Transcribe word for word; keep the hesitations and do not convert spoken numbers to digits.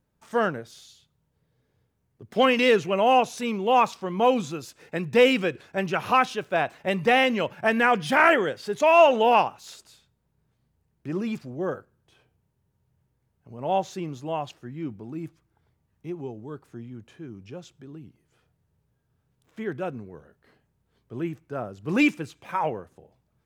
furnace. The point is, when all seemed lost for Moses and David and Jehoshaphat and Daniel and now Jairus, it's all lost. Belief worked. And when all seems lost for you, belief, it will work for you too. Just believe. Fear doesn't work. Belief does. Belief is powerful.